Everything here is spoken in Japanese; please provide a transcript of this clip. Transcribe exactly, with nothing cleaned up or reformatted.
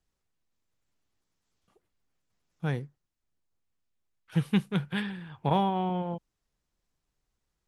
はい。ああ、